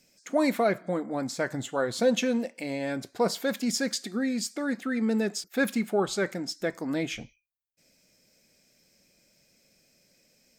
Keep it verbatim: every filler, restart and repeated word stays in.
twenty-five point one seconds right ascension, and plus fifty-six degrees, thirty-three minutes, fifty-four seconds declination.